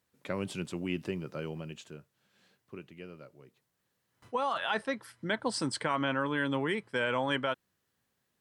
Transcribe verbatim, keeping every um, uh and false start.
coincidence, a weird thing that they all managed to put it together that week. Well, I think Mickelson's comment earlier in the week that only about